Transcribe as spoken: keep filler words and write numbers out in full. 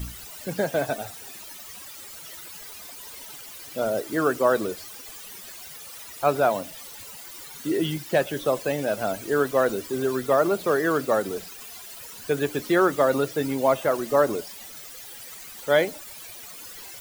uh, irregardless. How's that one? You, you catch yourself saying that, huh? Irregardless. Is it regardless or irregardless? Because if it's irregardless, then you wash out regardless. Right?